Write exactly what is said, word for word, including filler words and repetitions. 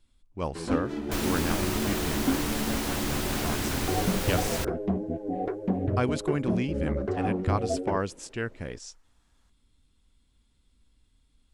Well, sir, you are now in Johnson. Yes, sir. I was going to leave him and had got as far as the staircase.